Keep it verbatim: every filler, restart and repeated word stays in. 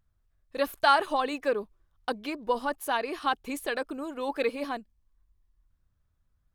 ਰਫ਼ਤਾਰ ਹੌਲੀ ਕਰੋ। ਅੱਗੇ ਬਹੁਤ ਸਾਰੇ ਹਾਥੀ ਸੜਕ ਨੂੰ ਰੋਕ ਰਹੇ ਹਨ।